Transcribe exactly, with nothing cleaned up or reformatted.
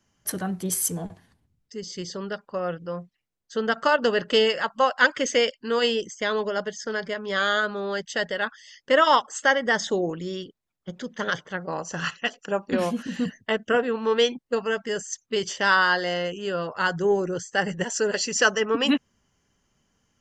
So tantissimo. Sì, sì, sono d'accordo. Sono d'accordo perché a vo- anche se noi stiamo con la persona che amiamo, eccetera, però stare da soli è tutta un'altra cosa. È proprio, è proprio un momento proprio speciale. Io adoro stare da sola. Ci sono dei momenti